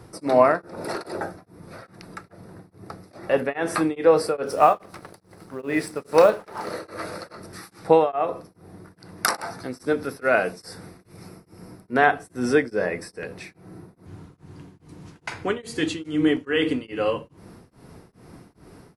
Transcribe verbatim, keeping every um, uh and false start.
more. Advance the needle so it's up. Release the foot. Pull out. And snip the threads. And that's the zigzag stitch. When you're stitching, you may break a needle